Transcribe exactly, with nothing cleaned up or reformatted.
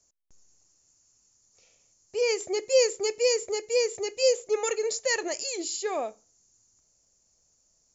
песня песня песня песня песни моргенштерна и еще